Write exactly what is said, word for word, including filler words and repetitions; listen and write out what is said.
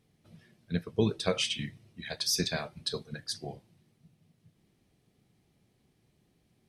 And if a bullet touched you, you had to sit out until the next war.